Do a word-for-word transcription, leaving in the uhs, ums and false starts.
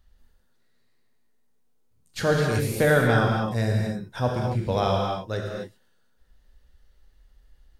charging a fair amount and helping people out. Like,